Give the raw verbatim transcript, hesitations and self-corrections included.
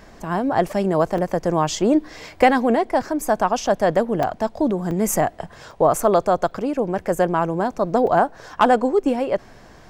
عام ألفين وثلاثة وعشرين كان هناك خمسة عشر دولة تقودها النساء. وسلط تقرير مركز المعلومات الضوء على جهود هيئة